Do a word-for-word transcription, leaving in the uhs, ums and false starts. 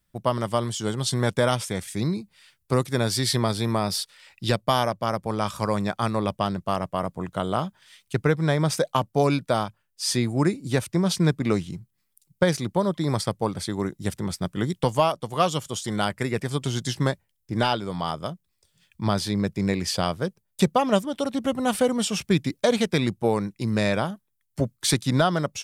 που πάμε να βάλουμε στις ζωές μας είναι μια τεράστια ευθύνη. Πρόκειται να ζήσει μαζί μας για πάρα πάρα πολλά χρόνια, αν όλα πάνε πάρα πάρα πολύ καλά, και πρέπει να είμαστε απόλυτα σίγουροι για αυτή μας την επιλογή. Πες λοιπόν ότι είμαστε απόλυτα σίγουροι για αυτή μας την επιλογή. Το, βα... το βγάζω αυτό στην άκρη, γιατί αυτό το ζητήσουμε την άλλη εβδομάδα μαζί με την Ελισάβετ. Και πάμε να δούμε τώρα τι πρέπει να φέρουμε στο σπίτι. Έρχεται λοιπόν η μέρα που ξεκινάμε να